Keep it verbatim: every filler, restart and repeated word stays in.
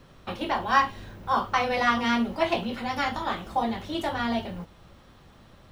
ที่แบบว่าออกไปเวลางานหนูก็เห็นมีพนักงานต้องหลายคนอ่ะพี่จะมาอะไรกับหนู